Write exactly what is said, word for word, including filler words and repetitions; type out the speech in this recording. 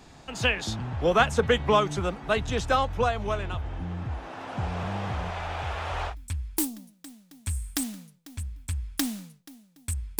Well, that's a big blow to them. They just aren't playing well enough.